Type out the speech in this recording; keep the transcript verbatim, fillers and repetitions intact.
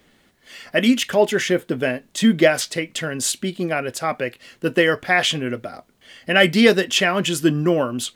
At each Culture Shift event, two guests take turns speaking on a topic that they are passionate about, an idea that challenges the norms